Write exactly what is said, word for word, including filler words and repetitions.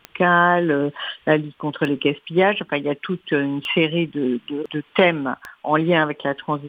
la lutte contre le gaspillage. Enfin, il y a toute une série de, de, de thèmes en lien avec la transition